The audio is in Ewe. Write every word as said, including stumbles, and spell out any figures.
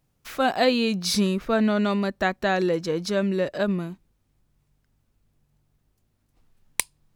fe eye dzĩ ƒe nɔnɔmetata le dzedzem le eme.